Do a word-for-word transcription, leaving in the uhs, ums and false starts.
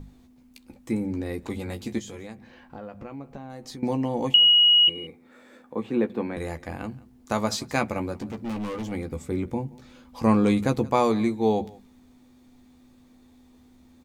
την ε, οικογενειακή του ιστορία, αλλά πράγματα έτσι μόνο, όχι, όχι, όχι λεπτομεριακά, τα βασικά πράγματα, τι πρέπει να γνωρίζουμε για τον Φίλιππο. Χρονολογικά το πάω λίγο